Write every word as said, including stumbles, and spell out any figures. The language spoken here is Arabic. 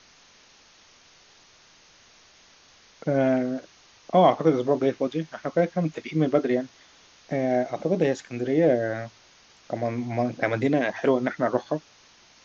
اه آه، اعتقد الاسبوع الجاي فاضي، احنا كده كده متفقين من بدري يعني. آه، اعتقد هي اسكندريه كمان كمدينه حلوه ان احنا نروحها.